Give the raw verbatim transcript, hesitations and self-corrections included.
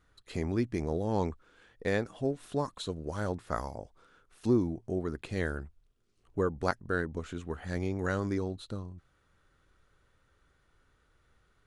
came leaping along, and whole flocks of wildfowl flew over the cairn, where blackberry bushes were hanging round the old stone.